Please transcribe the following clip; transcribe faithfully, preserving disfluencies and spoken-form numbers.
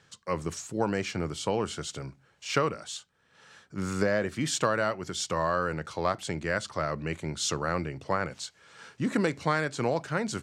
of the formation of the solar system showed us that if you start out with a star and a collapsing gas cloud making surrounding planets, you can make planets in all kinds of